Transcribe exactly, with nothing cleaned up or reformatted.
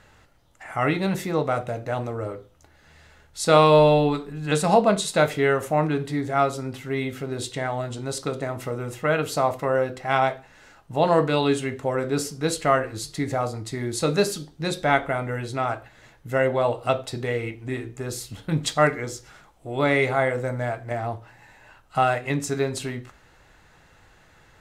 How are you going to feel about that down the road? So there's a whole bunch of stuff here formed in two thousand three for this challenge, and this goes down further. Threat of software attack, vulnerabilities reported. This this chart is two thousand two. So this this backgrounder is not very well up to date. This chart is way higher than that now. Uh, incidents report.